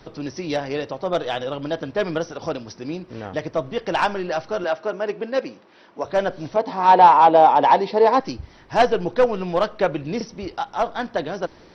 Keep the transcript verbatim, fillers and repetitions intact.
التونسيه هي اللي تعتبر يعني رغم انها تنتمي من مدرسه الاخوان المسلمين، نعم. لكن تطبيق العملي لافكار لافكار مالك بن نبي، وكانت منفتحه على على على علي شريعتي. هذا المكون المركب النسبي انتج هذا